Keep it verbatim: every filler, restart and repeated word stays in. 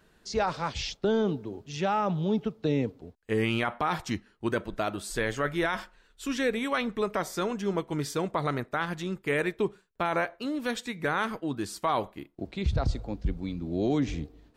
se arrastando já há muito tempo. Em à parte, o deputado Sérgio Aguiar sugeriu a implantação de uma comissão parlamentar de inquérito para investigar o desfalque. O que está se contribuindo hoje